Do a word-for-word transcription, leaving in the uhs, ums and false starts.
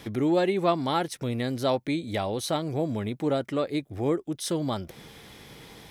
फेब्रुवारी वा मार्च म्हयन्यांत जावपी याओसांग हो मणिपुरांतलो एक व्हड उत्सव मानतात.